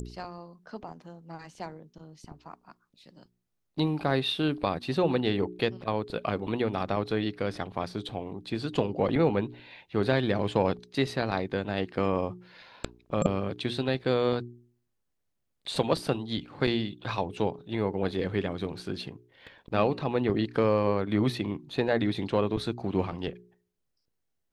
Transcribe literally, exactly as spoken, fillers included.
比较刻板的马来西亚人的想法吧，我觉得。应该是吧，其实我们也有 get 到这，哎，我们有拿到这一个想法，是从其实中国，因为我们有在聊说接下来的那一个，呃，就是那个什么生意会好做，因为我跟我姐姐会聊这种事情，然后他们有一个流行，现在流行做的都是孤独行业。